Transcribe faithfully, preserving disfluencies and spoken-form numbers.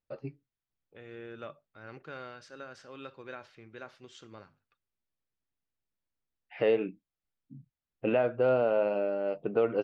دلوقتي. إيه لا، انا ممكن اسالها اقول لك هو بيلعب فين. بيلعب في نص الملعب. حلو. اللاعب ده في الدوري